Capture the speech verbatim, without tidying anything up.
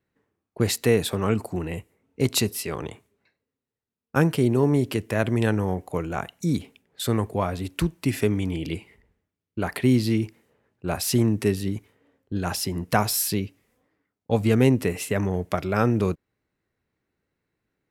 Queste sono alcune eccezioni. Anche i nomi che terminano con la I sono quasi tutti femminili. La crisi, la sintesi, la sintassi. Ovviamente stiamo parlando